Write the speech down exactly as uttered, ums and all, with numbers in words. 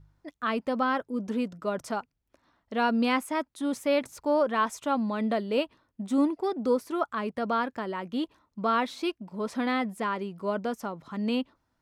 आइतबार उद्धृत गर्छ र म्यासाचुसेट्सको राष्ट्रमण्डलले जुनको दोस्रो आइतबारका लागि वार्षिक घोषणा जारी गर्दछ भन्ने